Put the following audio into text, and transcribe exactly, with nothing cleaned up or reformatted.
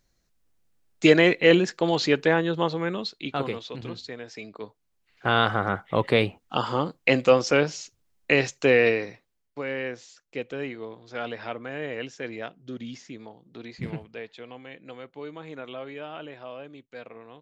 Tiene, él es como siete años más o menos y con Ok. nosotros Ujú. tiene cinco. Ajá, ajá, ok. Ajá. Entonces, este, pues, ¿qué te digo? O sea, alejarme de él sería durísimo, durísimo. De hecho, no me, no me puedo imaginar la vida alejada de mi perro, ¿no?